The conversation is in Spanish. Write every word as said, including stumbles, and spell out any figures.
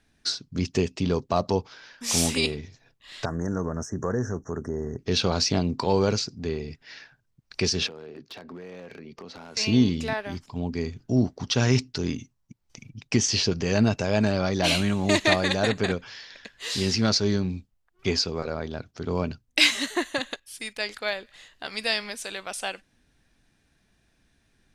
viste, estilo Papo, como Sí. que también lo conocí por eso, porque ellos hacían covers de, qué sé yo, de Chuck Berry y cosas Sí, así, y, claro. y como que, uh, escuchá esto y, y qué sé yo, te dan hasta ganas de bailar. A mí no me gusta bailar, pero, y encima soy un queso para bailar, pero bueno. Sí, tal cual. A mí también me suele pasar.